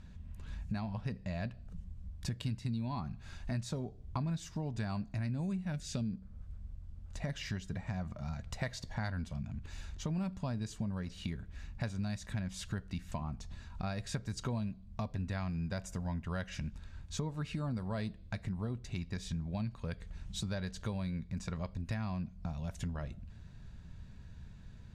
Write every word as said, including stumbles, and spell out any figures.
Now I'll hit add to continue on. And so I'm going to scroll down, and I know we have some textures that have uh, text patterns on them. So I'm going to apply this one right here. Has a nice kind of scripty font, uh, except it's going up and down, and that's the wrong direction. So over here on the right, I can rotate this in one click so that it's going, instead of up and down, uh, left and right.